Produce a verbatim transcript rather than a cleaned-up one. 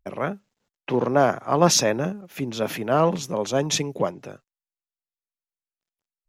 guerra, tornà a l'escena fins a finals dels anys cinquanta.